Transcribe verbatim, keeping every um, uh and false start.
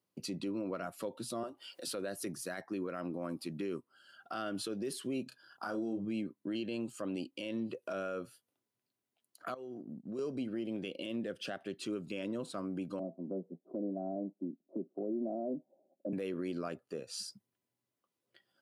to do and what I focus on. And so that's exactly what I'm going to do. Um, so this week I will be reading from the end of, I will, will be reading the end of chapter two of Daniel. So I'm going to be going from verses twenty-nine to forty-nine, and they read like this.